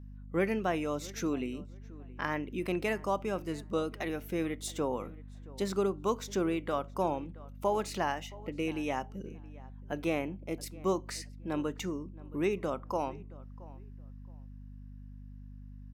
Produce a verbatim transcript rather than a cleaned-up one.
written by yours truly, and you can get a copy of this book at your favorite store. Just go to bookstory.com forward slash the Daily Apple. Again, it's books number two read.com